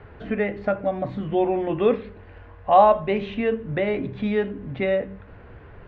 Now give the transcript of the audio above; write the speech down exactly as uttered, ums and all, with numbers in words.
süre saklanması zorunludur. A beş yıl, B iki yıl, C